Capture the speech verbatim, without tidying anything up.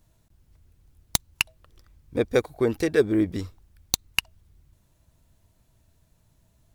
Mepɛ kokonte da ber bi.